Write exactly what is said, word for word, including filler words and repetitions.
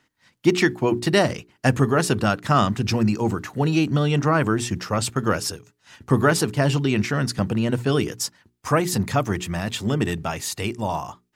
Get your quote today at Progressive dot com to join the over twenty-eight million drivers who trust Progressive. Progressive Casualty Insurance Company and Affiliates. Price and coverage match limited by state law.